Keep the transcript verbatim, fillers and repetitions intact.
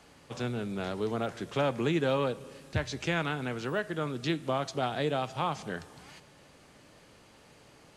And uh, we went up to Club Lido at Texarkana, and there was a record on the jukebox by Adolf Hoffner.